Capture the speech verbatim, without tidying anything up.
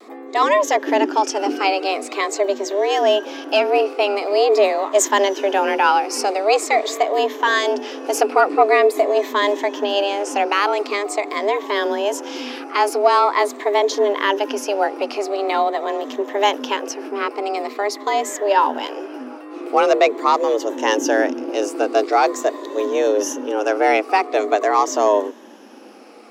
Donors are critical to the fight against cancer because really everything that we do is funded through donor dollars. So the research that we fund, the support programs that we fund for Canadians that are battling cancer and their families, as well as prevention and advocacy work, because we know that when we can prevent cancer from happening in the first place, we all win. One of the big problems with cancer is that the drugs that we use, you know, they're very effective, but they're also